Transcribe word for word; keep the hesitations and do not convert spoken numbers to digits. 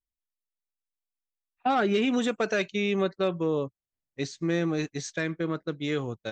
हाँ, यही मुझे पता है कि मतलब इसमें इस टाइम पे मतलब ये होता